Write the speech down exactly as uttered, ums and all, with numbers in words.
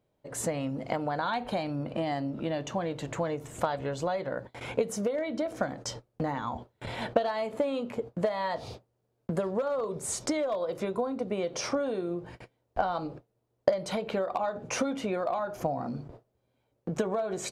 scene and when I came in, you know, twenty to twenty-five years later, it's very different now. But I think that the road still, if you're going to be a true um, and take your art true to your art form, the road is